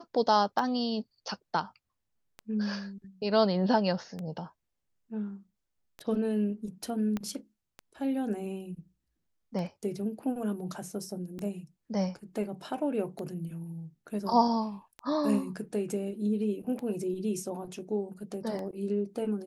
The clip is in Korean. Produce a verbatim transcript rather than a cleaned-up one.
생각보다 땅이 작다. 음, 이런 인상이었습니다. 아, 저는 이천십팔 년에 네, 그때 이제 홍콩을 한번 갔었었는데 네. 그때가 팔월이었거든요. 그래서 아, 네, 그때 이제 일이 홍콩에 이제 일이 있어가지고 그때 네. 저 일 때문에